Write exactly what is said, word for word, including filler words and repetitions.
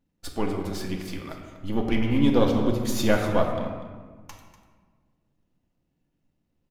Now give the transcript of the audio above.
использоваться селективно. Его применение должно быть всеохватным.